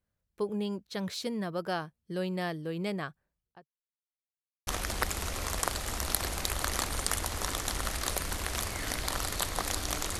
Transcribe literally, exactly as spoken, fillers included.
ꯄꯨꯛꯅꯤꯡ ꯆꯪꯁꯤꯟꯅꯕꯒ ꯂꯣꯏꯅ ꯂꯣꯏꯅꯅ